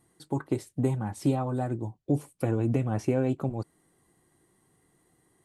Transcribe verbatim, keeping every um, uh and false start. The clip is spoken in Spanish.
es porque es demasiado largo. Uf, pero es demasiado ahí como